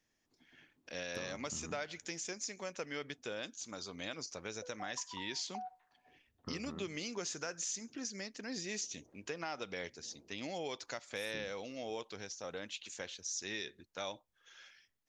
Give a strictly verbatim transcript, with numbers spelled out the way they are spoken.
É Tá. uma Uhum. cidade que tem cento e cinquenta mil habitantes, mais ou menos, talvez até mais que isso. E no Uhum. domingo a cidade simplesmente não existe. Não tem nada aberto assim. Tem um ou outro café, Sim. um ou outro restaurante que fecha cedo e tal.